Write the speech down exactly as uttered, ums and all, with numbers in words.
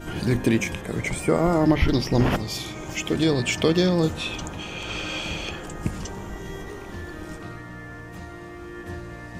Электрички, короче, все. А, машина сломалась. Что делать? Что делать?